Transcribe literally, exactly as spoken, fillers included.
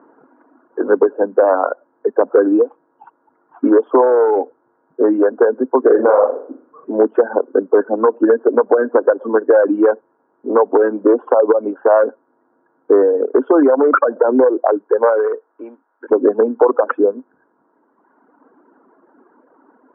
representa esta pérdida, y eso evidentemente porque hay una, muchas empresas no quieren no pueden sacar su mercadería, no pueden desaduanizar, eh, eso digamos impactando al, al tema de, de lo que es la importación.